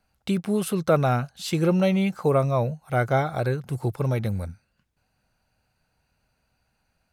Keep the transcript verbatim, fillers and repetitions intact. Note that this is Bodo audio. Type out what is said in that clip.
टीपू सुल्ताना सिग्रोमनायनि खौराङाव रागा आरो दुखु फोरमायदोंमोन।